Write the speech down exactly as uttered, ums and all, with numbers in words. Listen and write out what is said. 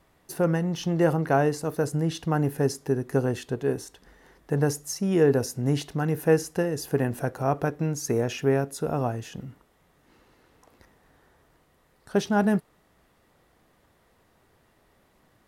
für Menschen, deren Geist auf das Nicht-Manifeste gerichtet ist. Denn das Ziel, das Nicht-Manifeste, ist für den Verkörperten sehr schwer zu erreichen. Krishna hat